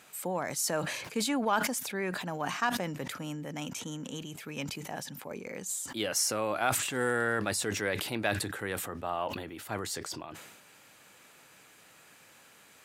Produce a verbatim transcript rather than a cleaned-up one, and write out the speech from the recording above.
four. So could you walk us through kind of what happened between the nineteen eighty-three and two thousand four years? Yes. So after my surgery, I came back to Korea for about maybe five or six months.